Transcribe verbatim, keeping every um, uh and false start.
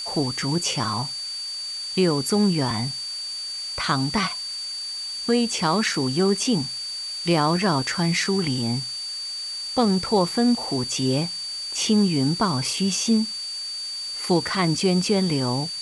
虎竹桥，柳宗元。唐代。危桥属幽静，缭绕穿疏林。迸拓分苦节，青云抱虚心。俯看涓涓流，